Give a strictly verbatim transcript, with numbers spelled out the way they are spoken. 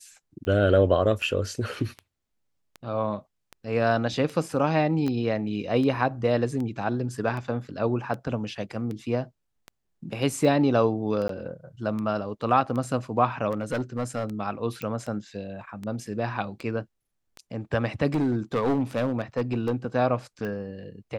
لا انا ما بعرفش اصلا. اه، هي انا شايفه الصراحه، يعني يعني اي حد يعني لازم يتعلم سباحه، فاهم، في الاول حتى لو مش هيكمل فيها. بحيث يعني لو لما لو طلعت مثلا في بحر او نزلت مثلا مع الاسره مثلا في حمام سباحه او كده، انت محتاج التعوم، فاهم، ومحتاج اللي انت تعرف ت-